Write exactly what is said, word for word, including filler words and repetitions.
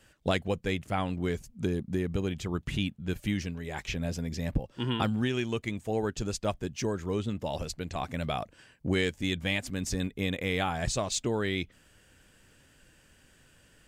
like what they'd found with the, the ability to repeat the fusion reaction as an example. Mm-hmm. I'm really looking forward to the stuff that George Rosenthal has been talking about with the advancements in, in A I. I saw a story